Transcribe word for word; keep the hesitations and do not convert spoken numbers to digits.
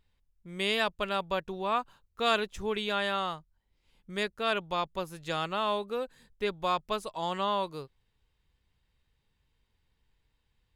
में अपना बटुआ घर छोड़ी आया आं। में घर बापस जाना होग ते बापस औना होग।